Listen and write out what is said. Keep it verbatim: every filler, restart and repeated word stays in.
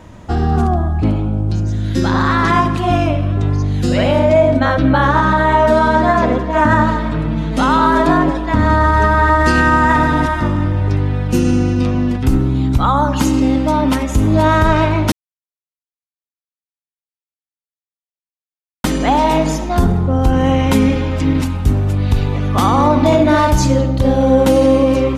My kids, really my mind, one at a time, one at a time. False live on my side. There's no point if only not to do.